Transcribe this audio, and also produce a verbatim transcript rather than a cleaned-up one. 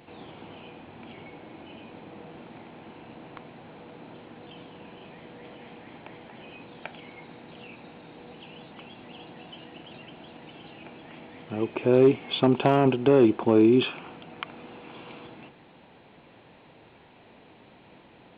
Okay, sometime today, please.